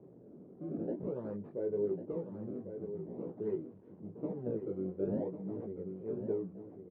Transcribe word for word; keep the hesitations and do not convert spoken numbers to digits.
Everyone, by the way, don't mind, by the way, great. You can't have a bad using an elder.